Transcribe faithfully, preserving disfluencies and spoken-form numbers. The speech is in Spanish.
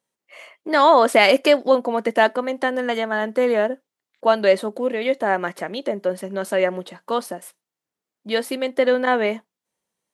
No, o sea, es que, bueno, como te estaba comentando en la llamada anterior, cuando eso ocurrió yo estaba más chamita, entonces no sabía muchas cosas. Yo sí me enteré una vez